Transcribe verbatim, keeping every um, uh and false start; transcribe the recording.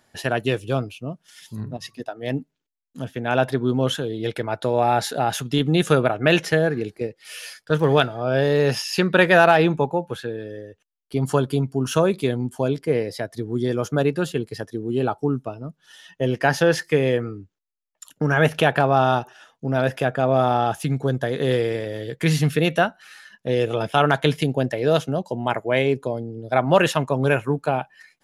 será Geoff Johns, ¿no? Mm. Así que también al final atribuimos, y el que mató a, a Subdivny fue Brad Meltzer, y el que... Entonces, pues bueno, eh, siempre quedará ahí un poco, pues, eh, quién fue el que impulsó y quién fue el que se atribuye los méritos y el que se atribuye la culpa, ¿no? El caso es que una vez que acaba, una vez que acaba cincuenta, eh, Crisis Infinita, eh, relanzaron aquel cincuenta y dos, ¿no? Con Mark Waid, con Grant Morrison, con Greg Rucka